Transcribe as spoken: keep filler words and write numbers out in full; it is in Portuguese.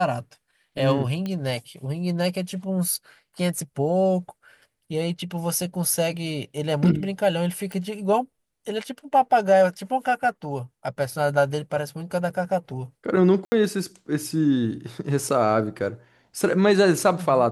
barato. É o Hum. ring neck. O ring neck é tipo uns quinhentos e pouco. E aí, tipo, você consegue. Ele é muito brincalhão, ele fica de igual. Ele é tipo um papagaio, é tipo um cacatua. A personalidade dele parece muito com a da cacatua. Cara, eu não conheço esse, esse- essa ave, cara. Será- Mas ele sabe Uhum. falar